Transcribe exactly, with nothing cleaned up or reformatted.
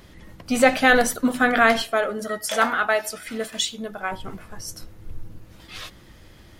Dieser Kern ist umfangreich, weil unsere Zusammenarbeit so viele verschiedene Bereiche umfasst.